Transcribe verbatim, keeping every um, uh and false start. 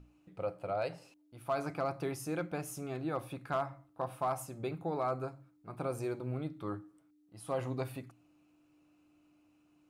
para trás e faz aquela terceira pecinha ali, ó, ficar com a face bem colada na traseira do monitor. Isso ajuda a fixar